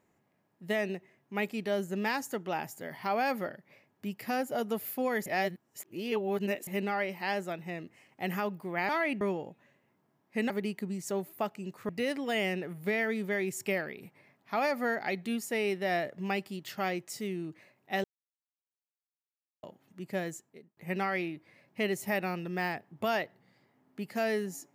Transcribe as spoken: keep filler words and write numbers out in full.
Then Mikey does the Master Blaster. However, because of the force that Hinari has on him and how gravity rule, Hinari could be so fucking cr- did land very, very scary. However, I do say that Mikey tried to because Hinari hit his head on the mat, but because